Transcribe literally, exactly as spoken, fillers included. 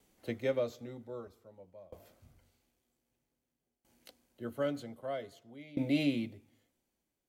to give us new birth from above. Dear friends in Christ, we need